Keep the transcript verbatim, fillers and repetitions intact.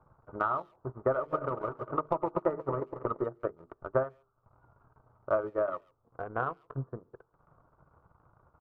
Now, we can get it up and done with. It's going to pop up occasionally. It's going to be a thing. Okay? There we go. And now, continue.